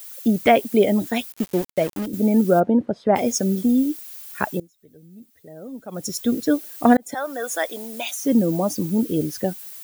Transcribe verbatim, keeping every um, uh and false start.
I dag bliver en rigtig god dag. Min veninde Robin fra Sverige, som lige har indspillet en ny plade. Hun kommer til studiet, og hun har taget med sig en masse numre, som hun elsker.